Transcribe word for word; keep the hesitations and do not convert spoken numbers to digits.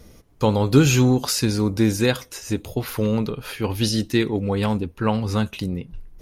Pendant deux jours, ces eaux désertes et profondes furent visitées au moyen des plans inclinés.